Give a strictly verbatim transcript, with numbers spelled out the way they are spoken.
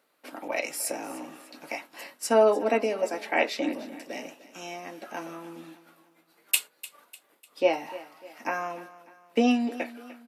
away. So, okay. So what I did was I tried shingling today, and um, yeah, um, being